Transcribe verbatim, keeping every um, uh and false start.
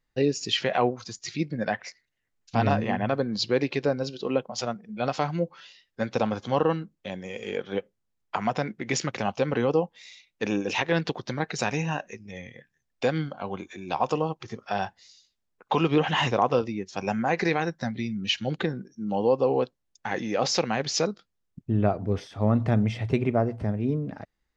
زي استشفاء او تستفيد من الاكل. فانا يعني انا مم. بالنسبه لي كده، الناس بتقول لك مثلا اللي انا فاهمه، ان انت لما تتمرن يعني الر- عامه جسمك لما بتعمل رياضه، ال- الحاجه اللي انت كنت مركز عليها ان الدم او ال- العضله بتبقى كله بيروح ناحيه العضله ديت. فلما اجري بعد التمرين مش ممكن الموضوع دوت يأثر معايا بالسلب؟ لا بص، هو انت مش هتجري بعد التمرين